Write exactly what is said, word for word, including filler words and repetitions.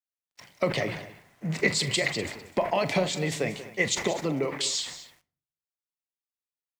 Okay, it's subjective, but I personally think it's got the looks